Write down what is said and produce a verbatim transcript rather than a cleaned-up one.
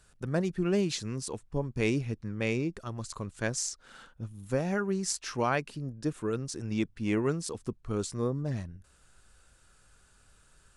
The manipulations of Pompey had made, I must confess, a very striking difference in the appearance of the personal man.